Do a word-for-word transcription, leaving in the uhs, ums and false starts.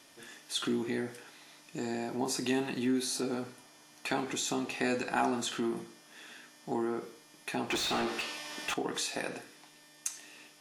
screw here. Uh, once again, use a countersunk head Allen screw or a countersunk Torx head.